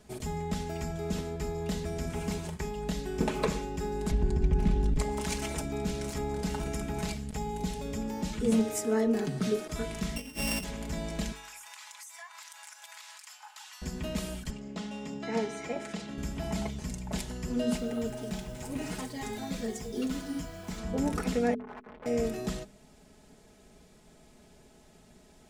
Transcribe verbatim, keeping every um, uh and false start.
Hier sind zweimal Blubber. Da ist Heft. Und so die gute Karte haben, weil es eben die Promo-Karte war. Äh,